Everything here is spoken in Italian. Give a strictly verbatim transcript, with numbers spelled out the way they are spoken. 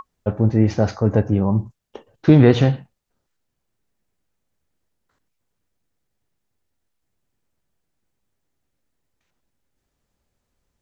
dal punto di vista ascoltativo. Tu invece?